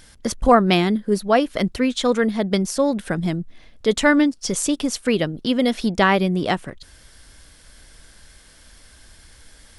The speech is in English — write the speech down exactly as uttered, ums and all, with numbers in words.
This poor man, whose wife and three children had been sold from him, determined to seek his freedom even if he died in the effort.